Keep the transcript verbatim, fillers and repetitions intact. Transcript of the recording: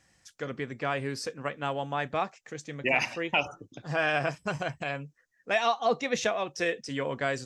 It's got to be the guy who's sitting right now on my back, Christian McCaffrey. Yeah. uh, um, like I'll, I'll give a shout out to, to your guys